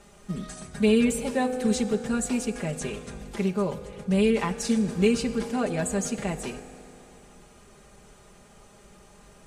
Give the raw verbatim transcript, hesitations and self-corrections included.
매일 새벽 두 시부터 세 시까지, 그리고 매일 아침 네 시부터 여섯 시까지.